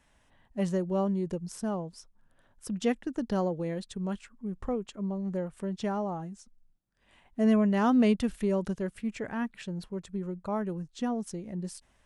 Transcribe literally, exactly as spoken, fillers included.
as they well knew themselves, subjected the Delawares to much reproach among their French allies, and they were now made to feel that their future actions were to be regarded with jealousy and distrust.